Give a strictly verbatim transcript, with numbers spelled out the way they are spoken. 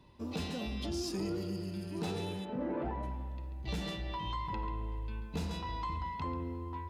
Don't you see?